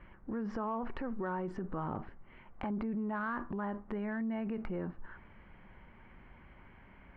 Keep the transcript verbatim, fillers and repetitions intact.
Resolve to rise above and do not let their negative